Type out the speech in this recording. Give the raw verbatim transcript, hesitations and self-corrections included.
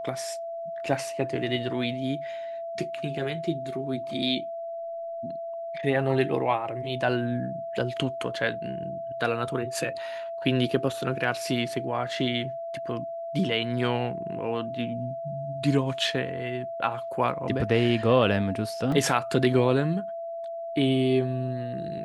class classica teoria dei druidi, tecnicamente i druidi creano le loro armi dal, dal tutto, cioè mh, dalla natura in sé, quindi che possono crearsi seguaci tipo di legno o di, di rocce, acqua, Tipo robe. dei golem, giusto? Esatto, dei golem. E, mh,